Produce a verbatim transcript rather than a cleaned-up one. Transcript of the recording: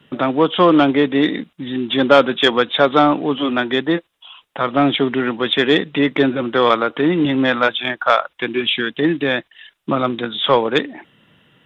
당 보초 난게디 진다의 제바 차장 우주 난게디 다른 쇼들을 보시래 디켄점도 알아테 닝메라체카 텐데쇼텐데 말함데 소월에